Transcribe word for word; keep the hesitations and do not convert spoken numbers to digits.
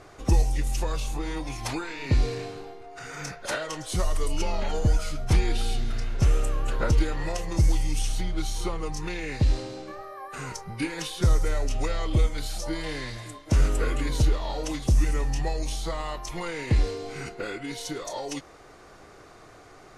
Broke it first for it was red. Adam taught the law, oral tradition. At that moment when you see the Son of Man, then shall that well understand that this had always been a Most High plan. That this had always